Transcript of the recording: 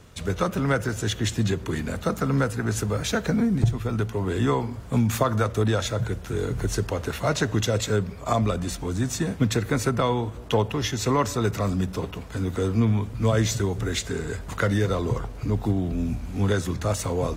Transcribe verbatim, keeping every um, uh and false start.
Toată lumea trebuie să-și câștige pâinea, toată lumea trebuie să... Așa că nu e niciun fel de problemă. Eu îmi fac datoria așa cât, cât se poate face, cu ceea ce am la dispoziție, încercând să dau totul și să lor să le transmit totul. Pentru că nu, nu aici se oprește cariera lor, nu cu un rezultat sau altul.